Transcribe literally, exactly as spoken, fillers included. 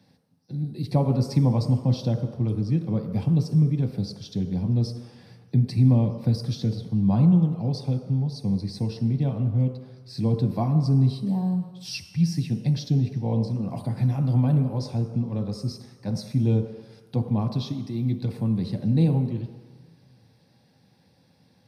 Ich glaube, das Thema, was noch mal stärker polarisiert, aber wir haben das immer wieder festgestellt. Wir haben das im Thema festgestellt, dass man Meinungen aushalten muss, wenn man sich Social Media anhört, dass die Leute wahnsinnig ja. spießig und engstirnig geworden sind und auch gar keine andere Meinung aushalten oder dass es ganz viele dogmatische Ideen gibt davon, welche Ernährung die